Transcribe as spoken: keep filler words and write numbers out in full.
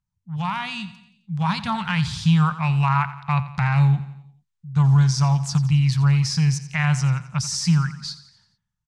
why why don't I hear a lot about the results of these races as a, a series?